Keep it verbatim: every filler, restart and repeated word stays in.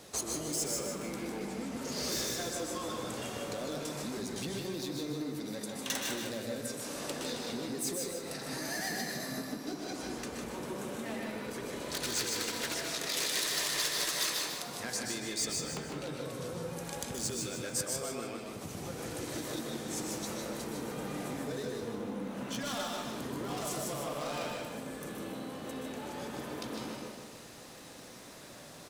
That's all I want.